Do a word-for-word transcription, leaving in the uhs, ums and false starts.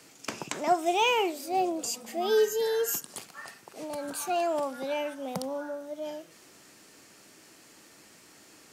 And over there is things crazies. And then Sam over there is my room over there.